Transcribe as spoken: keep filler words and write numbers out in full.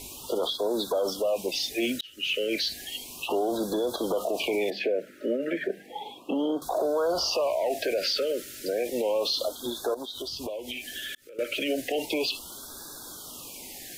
alterações baseadas em discussões que houve dentro da conferência pública, e com essa alteração, né, nós acreditamos que a cidade ela cria um contexto